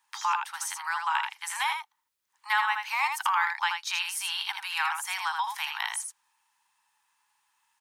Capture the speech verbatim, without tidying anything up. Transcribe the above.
plot twist in real life, isn't it? Now, my parents aren't like Jay-Z and Beyonce level famous.